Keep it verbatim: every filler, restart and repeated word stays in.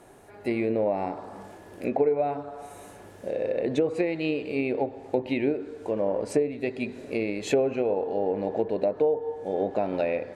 っていうのは、これは女性に起きるこの生理的症状のことだとお考え